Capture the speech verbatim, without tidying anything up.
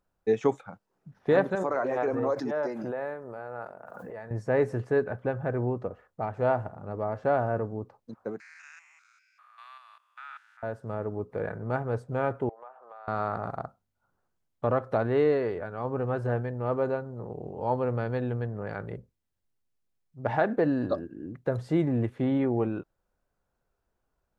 شوفها في افلام بتتفرج عليها كده يعني من وقت في للتاني. افلام انا يعني زي سلسله افلام هاري بوتر بعشقها، انا بعشقها هاري بوتر. انت بت... اسمها هاري بوتر يعني مهما سمعته ومهما اتفرجت عليه يعني عمري ما ازهق منه ابدا وعمري ما امل منه يعني. بحب لا، التمثيل اللي فيه